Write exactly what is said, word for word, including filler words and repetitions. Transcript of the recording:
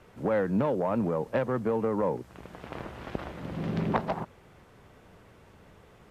where no one will ever build a road.